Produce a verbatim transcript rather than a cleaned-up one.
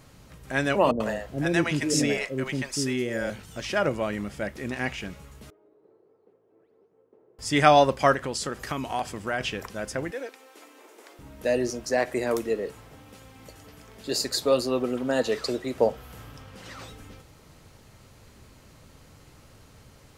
And then, on, and, and then, then we can see it, we, we can see uh, a shadow volume effect in action. See how all the particles sort of come off of Ratchet? That's how we did it. That is exactly how we did it. Just expose a little bit of the magic to the people.